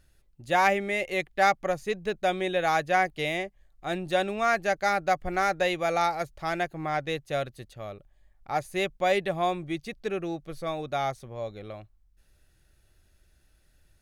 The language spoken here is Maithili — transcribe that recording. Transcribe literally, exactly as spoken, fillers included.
जाहिमे एकटा प्रसिद्ध तमिल राजाकेँ अनजनुआ जकाँ दफना दैवला स्थानक मादे चर्च छल आ से पढ़ि हम विचित्र रूपसँ उदास भऽ गेलहुँ।